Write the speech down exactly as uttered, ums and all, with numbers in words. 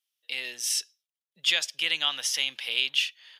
is just getting on the same page